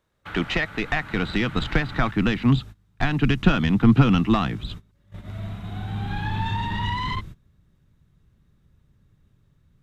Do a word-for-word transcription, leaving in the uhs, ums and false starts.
to check the accuracy of the stress calculations and to determine component lives.